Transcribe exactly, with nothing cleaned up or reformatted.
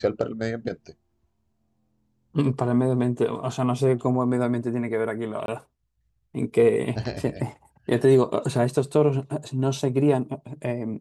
para el medio ambiente. Mm, Para el medio ambiente, o sea, no sé cómo el medio ambiente tiene que ver aquí, la verdad. En que, ya te digo, o sea, estos toros eh, no se crían, eh,